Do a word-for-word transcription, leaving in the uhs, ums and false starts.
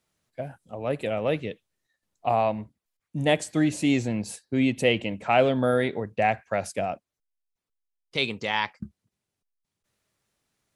Okay, I like it. I like it. Um, next three seasons, who you taking, Kyler Murray or Dak Prescott? Taking Dak.